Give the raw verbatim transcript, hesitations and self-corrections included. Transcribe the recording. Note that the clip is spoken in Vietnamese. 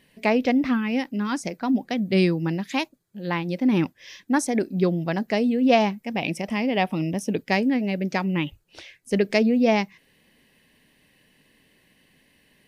Cấy tránh thai á, nó sẽ có một cái điều mà nó khác là như thế nào. Nó sẽ được dùng và nó cấy dưới da. Các bạn sẽ thấy là đa phần nó sẽ được cấy ngay, ngay bên trong này, sẽ được cấy dưới da.